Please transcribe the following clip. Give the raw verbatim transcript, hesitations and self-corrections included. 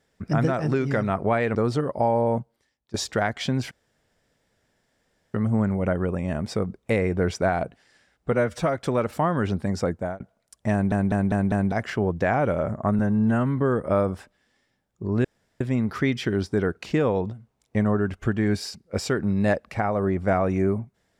And I'm the, not Luke, and, yeah. I'm not Wyatt. Those are all distractions from who and what I really am. So A, there's that. But I've talked to a lot of farmers and things like that, and and and and, and actual data on the number of living creatures that are killed in order to produce a certain net calorie value